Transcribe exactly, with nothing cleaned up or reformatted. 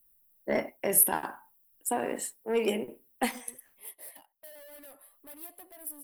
Eh, está, ¿sabes? Muy bien. Pero bueno, María, ¿te parece